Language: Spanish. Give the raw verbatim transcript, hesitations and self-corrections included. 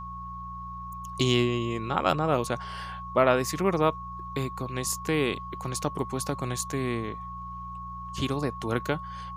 Y nada, nada, o sea, para decir verdad, eh, con este, con esta propuesta, con este giro de tuerca,